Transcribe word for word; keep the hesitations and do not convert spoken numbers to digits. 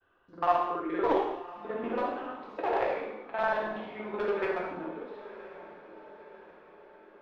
not for you, then you don't have to stay, and you literally have no